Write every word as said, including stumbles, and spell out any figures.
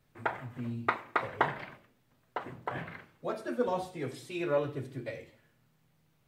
B A. Okay. What's the velocity of C relative to A?